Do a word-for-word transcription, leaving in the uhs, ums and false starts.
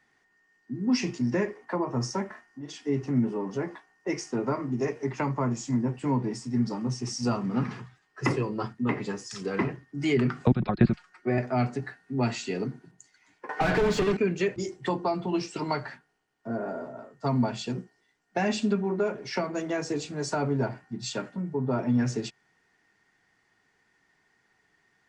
Bu şekilde kabataslak bir eğitimimiz olacak. Ekstradan bir de ekran paylaşımıyla tüm odayı istediğimiz anda sessiz almanın kısa yoluna bakacağız sizlerle. Diyelim ve artık başlayalım. Arkadaşlar ilk önce bir toplantı oluşturmak e, tam başlayalım. Ben şimdi burada şu anda Engels Erişim hesabıyla giriş yaptım. Burada Engels Erişim